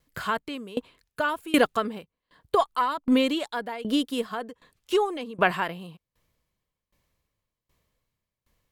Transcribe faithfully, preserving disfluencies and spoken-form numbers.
کھاتے میں کافی رقم ہے تو آپ میری ادائیگی کی حد کیوں نہیں بڑھا رہے ہیں؟